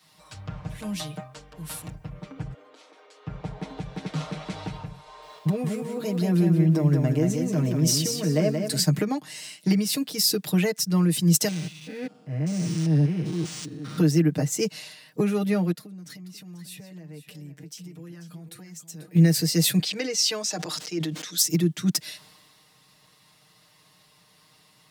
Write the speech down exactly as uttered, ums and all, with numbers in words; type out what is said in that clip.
Plongée au fond. Bonjour et bienvenue dans le magazine, dans l'émission L E M, tout simplement. L'émission qui se projette dans le Finistère. Creuser le passé. Aujourd'hui, on retrouve notre émission mensuelle avec les Petits Débrouillards Grand Ouest, une association qui met les sciences à portée de tous et de toutes.